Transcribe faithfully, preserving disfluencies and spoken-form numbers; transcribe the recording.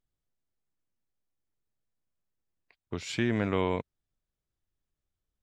Pues sí, me lo,